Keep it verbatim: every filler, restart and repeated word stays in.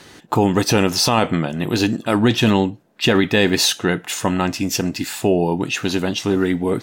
called Return of the Cybermen. It was an original Jerry Davis script from nineteen seventy-four, which was eventually reworked